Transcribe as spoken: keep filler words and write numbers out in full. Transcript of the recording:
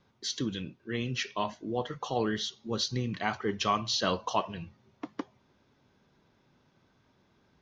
Student range of watercolors was named after John Sell Cotman.